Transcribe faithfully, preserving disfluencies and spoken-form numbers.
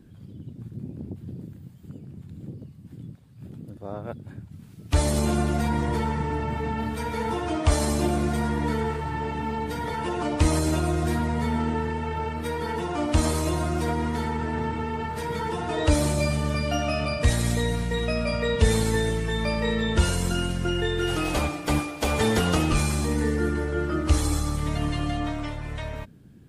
Và